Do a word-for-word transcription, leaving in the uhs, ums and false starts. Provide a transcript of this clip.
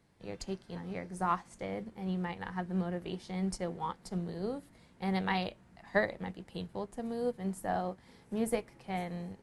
you're taking on, you're exhausted, and you might not have the motivation to want to move, and it might hurt, it might be painful to move, and so music can